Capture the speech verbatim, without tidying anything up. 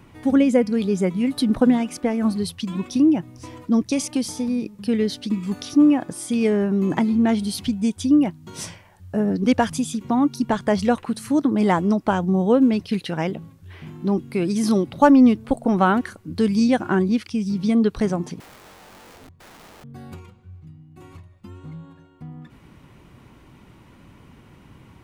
Pour les ados et les adultes, une première expérience de speedbooking. Donc, qu'est-ce que c'est que le speedbooking ? C'est euh, à l'image du speed dating, euh, des participants qui partagent leur coup de foudre, mais là, non pas amoureux, mais culturel. Donc, euh, ils ont trois minutes pour convaincre de lire un livre qu'ils viennent de présenter.